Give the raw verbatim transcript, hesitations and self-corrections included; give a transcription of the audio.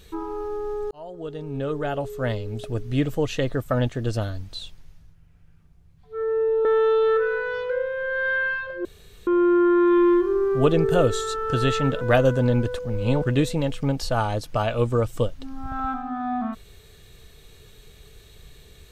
All wooden, no rattle frames with beautiful shaker furniture designs. Wooden posts positioned rather than in between, reducing instrument size by over a foot.